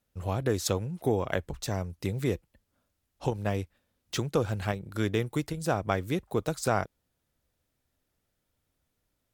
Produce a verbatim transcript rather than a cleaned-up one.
hóa đời sống của Epoch Times tiếng Việt. Hôm nay, chúng tôi hân hạnh gửi đến quý thính giả bài viết của tác giả